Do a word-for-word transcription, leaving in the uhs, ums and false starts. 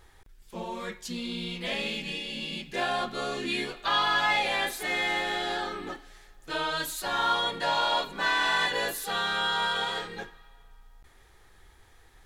fourteen eighty W I S M, the sound of Madison.